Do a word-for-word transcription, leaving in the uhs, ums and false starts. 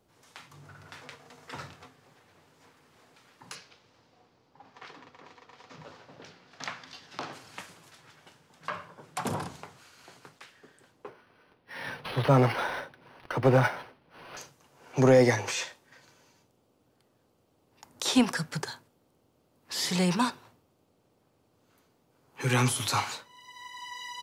Sultanım, kapıda. Buraya gelmiş. Kim kapıda? Süleyman mı? Hürrem Sultan.